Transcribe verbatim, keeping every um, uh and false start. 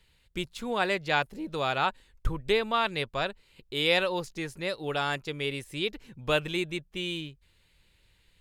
पिच्छूं आह्‌ले यात्री द्वारा ठुड्डे मारने पर एयर होस्टेस ने उड़ान च मेरी सीट बदली दित्ती।